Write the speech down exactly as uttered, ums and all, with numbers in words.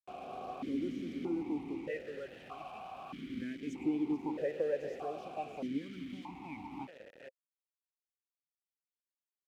So this is critical for paper registration. That is critical for paper registration and for one important thing.